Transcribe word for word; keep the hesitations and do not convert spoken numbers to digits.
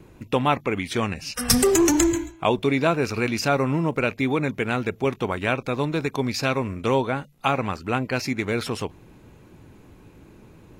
tomar previsiones. Autoridades realizaron un operativo en el penal de Puerto Vallarta donde decomisaron droga, armas blancas y diversos objetos.